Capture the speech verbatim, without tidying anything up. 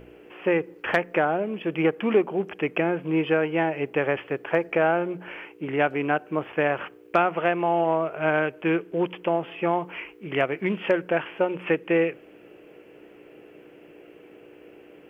C'est très calme. Je veux dire, tout le groupe de quinze Nigériens était resté très calme. Il y avait une atmosphère pas vraiment euh, de haute tension. Il y avait une seule personne, c'était